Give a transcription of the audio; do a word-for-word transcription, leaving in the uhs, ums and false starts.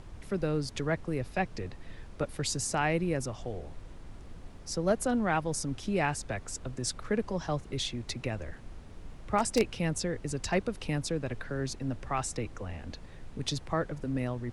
for those directly affected, but for society as a whole. So let's unravel some key aspects of this critical health issue together. Prostate cancer is a type of cancer that occurs in the prostate gland, which is part of the male reproductive